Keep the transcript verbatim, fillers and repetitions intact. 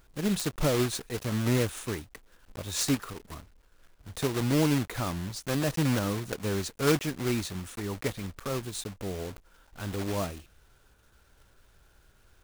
Let him suppose it a mere freak, but a secret one. Until the morning comes, then let him know that there is urgent reason for your getting Provis aboard and away.